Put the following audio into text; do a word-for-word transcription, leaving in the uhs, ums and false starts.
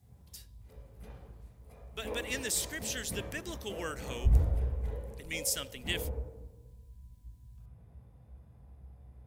But, but in the scriptures, the biblical word hope, it means something different.